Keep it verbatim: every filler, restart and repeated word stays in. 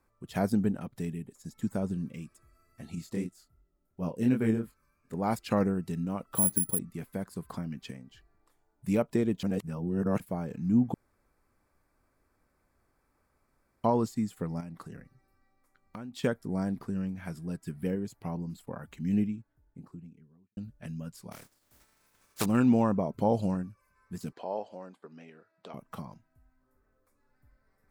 which hasn't been updated since two thousand eight, and he states, while innovative, the last charter did not contemplate the effects of climate change. The updated charter will identify new policies for land clearing. Unchecked land clearing has led to various problems for our community, including erosion and mudslides. To learn more about Paul Horn, visit paul horn for mayor dot com.